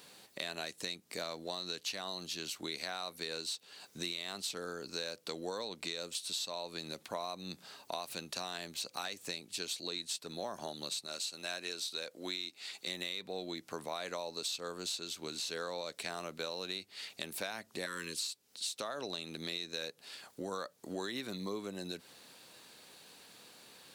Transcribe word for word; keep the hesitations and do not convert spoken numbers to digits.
And I think uh, one of the challenges we have is the answer that the world gives to solving the problem oftentimes, I think, just leads to more homelessness. And that is that we enable, we provide all the services with zero accountability. In fact, Darren, it's startling to me that we're we're even moving in the